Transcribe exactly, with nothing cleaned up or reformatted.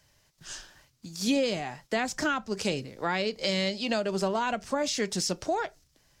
Yeah, that's complicated, right? And, you know, there was a lot of pressure to support